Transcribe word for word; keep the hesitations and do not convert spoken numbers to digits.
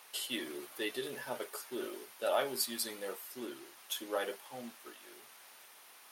Q. They didn't have a clue that I was using their flue to write a poem for you.